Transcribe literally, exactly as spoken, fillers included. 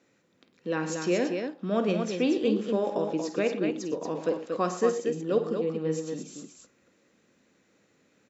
Last year, more than three in four of its graduates were offered courses in local universities.